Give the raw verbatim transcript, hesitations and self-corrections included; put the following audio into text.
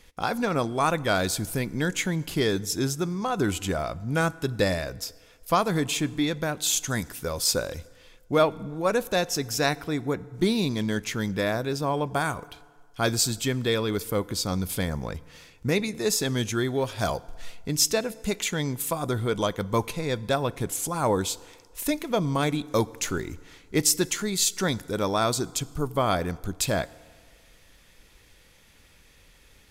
I've known a lot of guys who think nurturing kids is the mother's job, not the dad's. Fatherhood should be about strength, they'll say. Well, what if that's exactly what being a nurturing dad is all about? Hi, this is Jim Daly with Focus on the Family. Maybe this imagery will help. Instead of picturing fatherhood like a bouquet of delicate flowers, think of a mighty oak tree. It's the tree's strength that allows it to provide and protect.